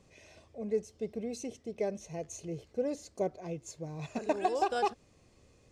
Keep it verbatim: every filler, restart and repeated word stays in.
Und jetzt begrüße ich die ganz herzlich. Grüß Gott, Alzwa. Hallo. Grüß Gott.